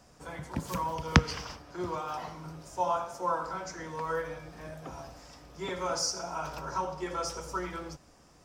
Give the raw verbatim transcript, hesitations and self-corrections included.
Thankful for all those who um, fought for our country, Lord, and, and uh, gave us uh, or helped give us the freedoms